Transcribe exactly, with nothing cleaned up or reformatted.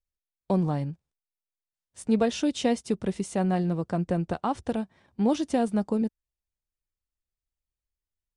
Онлайн. С небольшой частью профессионального контента автора можете ознакомиться